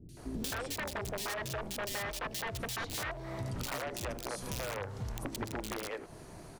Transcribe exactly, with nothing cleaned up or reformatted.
I like that.